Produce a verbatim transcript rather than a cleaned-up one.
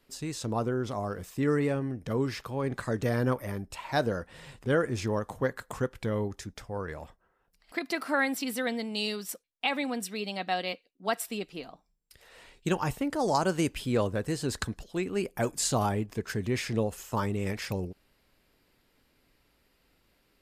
Some others are Ethereum, Dogecoin, Cardano, and Tether. There is your quick crypto tutorial. Cryptocurrencies are in the news. Everyone's reading about it. What's the appeal? You know, I think a lot of the appeal that this is completely outside the traditional financial